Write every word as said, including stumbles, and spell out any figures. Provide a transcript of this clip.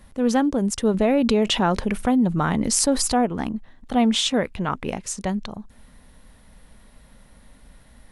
The resemblance to a very dear childhood friend of mine is so startling that I am sure it cannot be accidental.